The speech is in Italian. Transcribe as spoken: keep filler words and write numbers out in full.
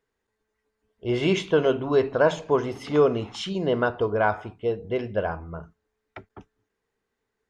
Esistono due trasposizioni cinematografiche del dramma.